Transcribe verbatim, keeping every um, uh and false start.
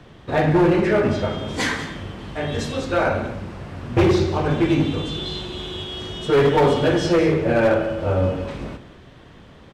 and do an insurance company. And this was done based on a bidding process. So it was, let us say, uh, uh,